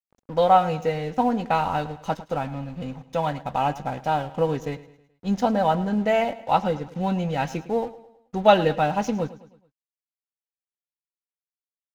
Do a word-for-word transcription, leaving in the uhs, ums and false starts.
너랑 이제 성은이가 알고 가족들 알면은 괜히 걱정하니까 말하지 말자. 그러고 이제 인천에 왔는데 와서 이제 부모님이 아시고 노발레발 하신 거지.